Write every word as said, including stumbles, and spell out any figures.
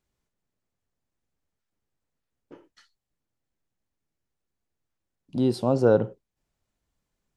Isso, um a zero.